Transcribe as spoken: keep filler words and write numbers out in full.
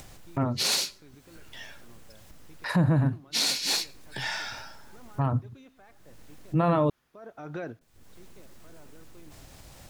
हाँ physical attraction होता है, ठीक है, तो मन करता है कि अच्छा किससे जाए। मैं मानता हाँ हूँ, देखो ये फैक्ट है, ठीक है, ना ना वो पर अगर ठीक है, पर अगर कोई